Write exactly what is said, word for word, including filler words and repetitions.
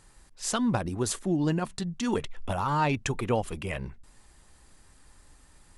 Somebody was fool enough to do it, but I took it off again.